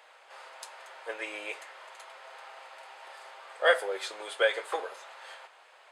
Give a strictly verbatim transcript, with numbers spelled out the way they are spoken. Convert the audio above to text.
And the rifle actually moves back and forth.